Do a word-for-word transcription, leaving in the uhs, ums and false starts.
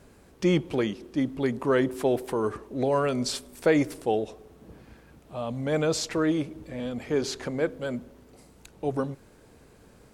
deeply, deeply grateful for Lauren's faithful uh, ministry and his commitment over